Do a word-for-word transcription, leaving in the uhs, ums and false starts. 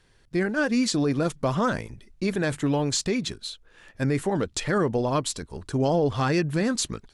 They are not easily left behind, even after long stages, and they form a terrible obstacle to all high advancement.